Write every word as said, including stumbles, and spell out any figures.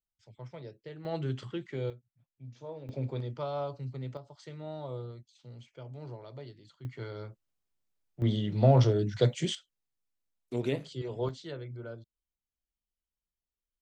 Enfin, franchement, il y a tellement de trucs, euh, tu vois, on- qu'on connaît pas, qu'on connaît pas forcément, euh, qui sont super bons. Genre là-bas, il y a des trucs euh, où ils mangent euh, du cactus Ok. qui est rôti avec de la viande.